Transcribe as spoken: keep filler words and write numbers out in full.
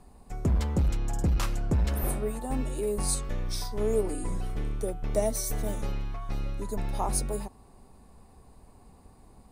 Freedom is truly the best thing you can possibly have.